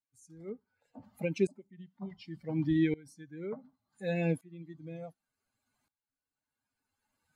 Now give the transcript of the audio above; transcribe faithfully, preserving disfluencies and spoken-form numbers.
S E, Francesco Filippucci from the O E C D E, and Philin Widmer